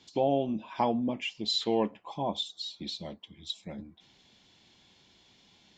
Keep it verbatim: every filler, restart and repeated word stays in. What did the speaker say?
"Spawn, how much the sword costs," he said to his friend.